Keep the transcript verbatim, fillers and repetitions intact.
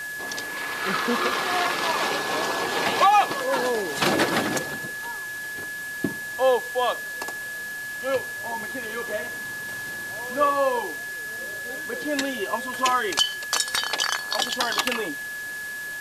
Oh, fuck. Yo, oh, McKinley, you okay? No! McKinley, I'm so sorry. I'm so sorry, McKinley.